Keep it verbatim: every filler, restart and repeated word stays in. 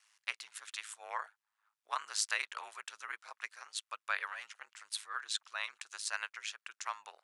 eighteen fifty-four, won the state over to the Republicans, but by arrangement transferred his claim to the senatorship to Trumbull.